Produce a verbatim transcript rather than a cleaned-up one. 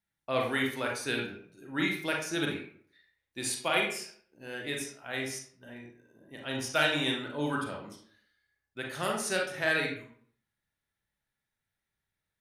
of reflexiv reflexivity, despite uh, its Einsteinian overtones. The concept had a